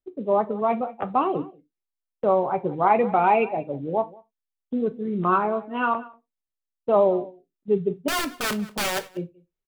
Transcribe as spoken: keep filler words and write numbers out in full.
to go, I could ride a bike. So I could ride a bike, I could walk two or three miles now. So the debilitating part is